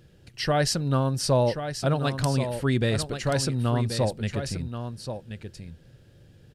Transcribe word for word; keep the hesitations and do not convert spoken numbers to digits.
Try some non-salt. I don't like calling it freebase, but try some non-salt nicotine. Try some non-salt nicotine.